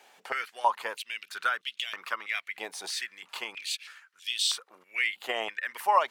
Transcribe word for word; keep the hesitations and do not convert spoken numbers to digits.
Perth Wildcats member today. Big game coming up against the Sydney Kings this weekend. And before I